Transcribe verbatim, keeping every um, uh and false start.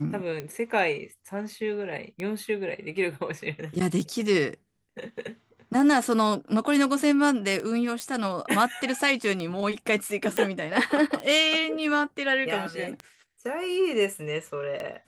多うん。分世界さん周ぐらい、よん周ぐらいできるかもしれない。いや、できる。なんならその残りのごせんまんで運用したのを回ってる最中にもう一回追加するみたいな。永遠に回ってられるいや、かもしれない。めっちゃいいですね、それ。